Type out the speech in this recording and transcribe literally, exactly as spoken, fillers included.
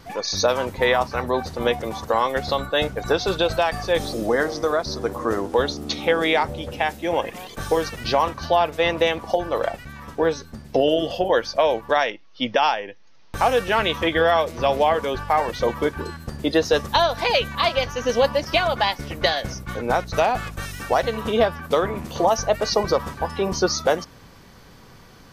just seven Chaos Emeralds to make him strong or something. If this is just Act six, where's the rest of the crew? Where's Teriyaki Kakyoin? Where's Jean-Claude Van Damme Polnareff? Where's Bull Horse? Oh, right, he died. How did Johnny figure out Zawardo's power so quickly? He just said, "Oh, hey, I guess this is what this yellow bastard does." And that's that? Why didn't he have thirty plus episodes of fucking suspense?